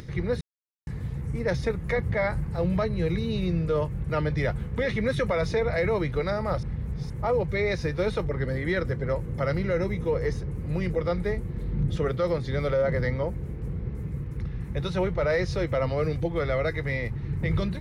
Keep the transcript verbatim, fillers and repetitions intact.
Al gimnasio, ir a hacer caca a un baño lindo. No, mentira. Voy al gimnasio para hacer aeróbico, nada más. Hago pesa y todo eso porque me divierte, pero para mí lo aeróbico es muy importante, sobre todo considerando la edad que tengo. Entonces voy para eso y para mover un poco. La verdad que me encontré